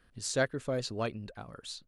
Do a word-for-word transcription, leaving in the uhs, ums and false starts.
His sacrifice lightened ours.